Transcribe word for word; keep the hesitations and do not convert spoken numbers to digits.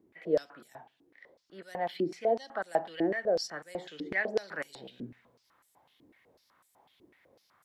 Etiòpia i beneficiada per l'aturada dels serveis socials del règim.